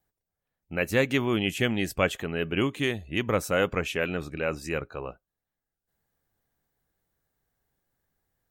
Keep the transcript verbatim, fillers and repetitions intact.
Натягиваю ничем не испачканные брюки и бросаю прощальный взгляд в зеркало.